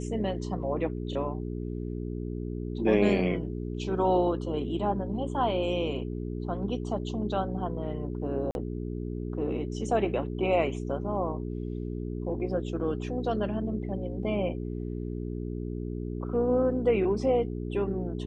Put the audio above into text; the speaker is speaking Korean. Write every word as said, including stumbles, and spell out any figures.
쓰면 참 어렵죠. 저는 네. 주로 제 일하는 회사에 전기차 충전하는 그, 그 시설이 몇 개가 있어서 거기서 주로 충전을 하는 편인데, 근데 요새 좀